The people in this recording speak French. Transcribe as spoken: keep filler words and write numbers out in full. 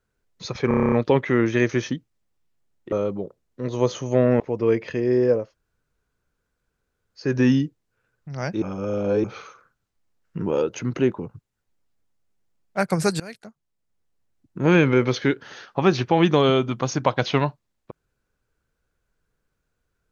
Ça fait longtemps que j'y réfléchis. Euh, bon, on se voit souvent pour de récré, à la C D I. Ouais. Et, euh, et, pff, bah, tu me plais, quoi. Ah, comme ça, direct, là? Oui, mais parce que, en fait, j'ai pas envie de, de passer par quatre chemins.